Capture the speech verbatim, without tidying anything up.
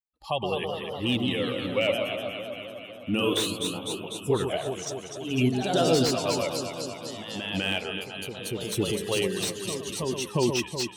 Public media web knows the quarterback. It does, however, matter to, to, to the players, coach, coach,